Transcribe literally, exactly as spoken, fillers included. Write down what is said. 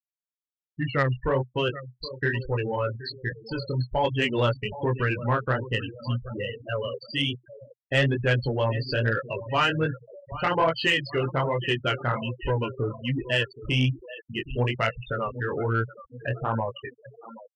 Two Charms Pro Foot, Security twenty-one, Security Systems, Paul J. Gillespie Incorporated, Mark Ronchetti, C P A, L L C, and the Dental Wellness Center of Vineland. Tomahawk Shades, go to tomahawk shades dot com, use promo code U S P, get twenty-five percent off your order at Tomahawk Shades.